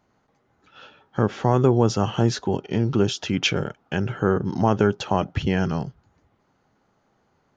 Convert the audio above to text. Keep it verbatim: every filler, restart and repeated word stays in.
Her father was a high school English teacher and her mother taught piano.